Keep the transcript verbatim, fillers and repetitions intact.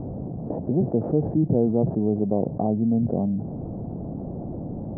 I think the first few paragraphs, it was about arguments on